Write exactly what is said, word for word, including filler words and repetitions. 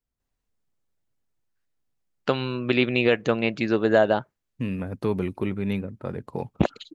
तुम बिलीव नहीं करते होंगे इन चीजों पे ज्यादा। मैं तो बिल्कुल भी नहीं करता देखो।